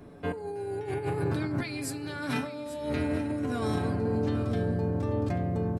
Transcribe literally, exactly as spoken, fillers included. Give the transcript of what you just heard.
The reason I hold on